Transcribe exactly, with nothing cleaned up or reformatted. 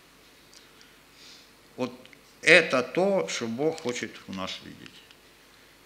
Вот это то, что Бог хочет у нас видеть.